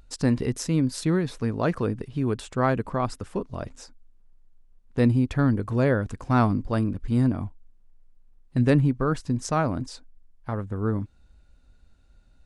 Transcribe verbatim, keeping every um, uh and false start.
instant it seemed seriously likely that he would stride across the footlights. Then he turned to glare at the clown playing the piano, and then he burst in silence out of the room.